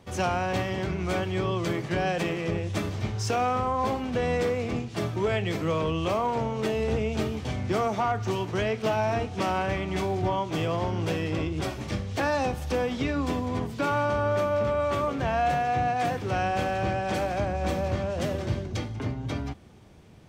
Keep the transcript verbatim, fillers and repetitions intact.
Time when you'll regret it. Someday when you grow lonely, your heart will break like mine. You'll want me only after you've gone at last.